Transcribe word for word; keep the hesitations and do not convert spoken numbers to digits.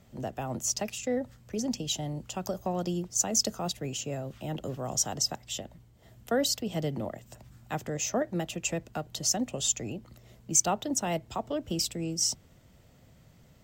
that balance texture, presentation, chocolate quality, size to cost ratio, and overall satisfaction. First, we headed north. After a short metro trip up to Central Street, we stopped inside Poplar Pastries